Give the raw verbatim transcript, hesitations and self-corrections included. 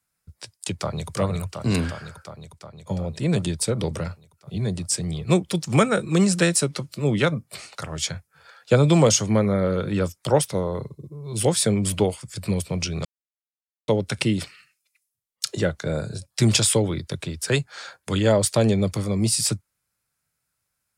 Титанік, правильно? Титанік, Титанік, Титанік, Титанік. От, іноді це добре, іноді це ні. Ну, тут в мене, мені здається, тобто, ну, я, коротше, я не думаю, що в мене, я просто зовсім здох відносно джина. То от такий, як, тимчасовий такий цей, бо я останні, напевно, місяця